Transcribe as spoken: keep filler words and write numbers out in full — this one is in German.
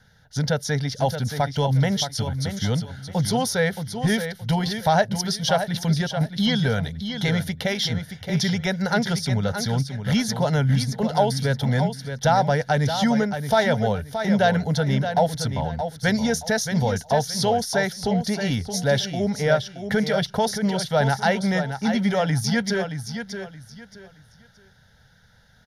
sind tatsächlich sind auf tatsächlich den Faktor auf den Mensch Faktor zurückzuführen. Mensch und SoSafe und so hilft durch, durch verhaltenswissenschaftlich fundierten E-Learning, e Gamification, Gamification, intelligenten Angriffssimulationen, Risikoanalysen und Auswertungen, Auswertungen dabei eine dabei Human eine Firewall in deinem Unternehmen, in deinem aufzubauen. Unternehmen aufzubauen. Wenn ihr es testen wollt, auf sosafe punkt de slash o m r könnt ihr euch kostenlos für eine eigene, individualisierte